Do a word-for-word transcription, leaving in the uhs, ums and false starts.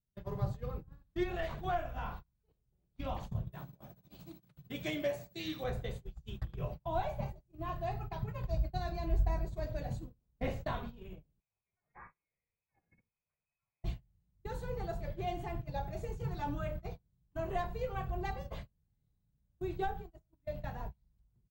información. Y recuerda, yo soy la muerte y que investigo este suicidio. O este asesinato, ¿eh? Porque acuérdate que todavía no está resuelto el asunto. Está bien. Yo soy de los que piensan que la presencia de la muerte nos reafirma con la vida. Fui yo quien descubrió el cadáver.